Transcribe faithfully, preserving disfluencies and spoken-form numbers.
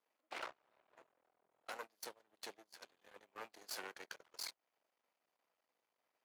आनंदीचं मन विचलित झालेले आणि म्हणून ते सगळं काही करत बसले.